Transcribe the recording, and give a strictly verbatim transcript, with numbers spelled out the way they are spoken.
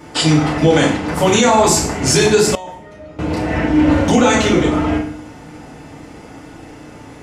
Moment. Von hier aus sind es noch gut ein Kilometer.